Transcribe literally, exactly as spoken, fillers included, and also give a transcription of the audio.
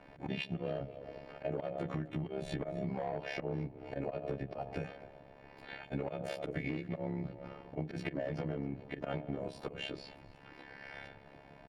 nicht nur ein Ort der Kultur, sie waren immer auch schon ein Ort der Debatte, ein Ort der Begegnung und des gemeinsamen Gedankenaustausches.